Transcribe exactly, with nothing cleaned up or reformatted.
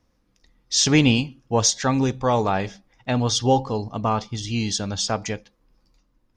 Sweeney was strongly pro-life and was vocal about his views on the subject.